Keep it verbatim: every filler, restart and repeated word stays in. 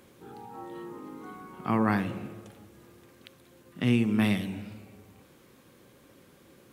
All right. Amen.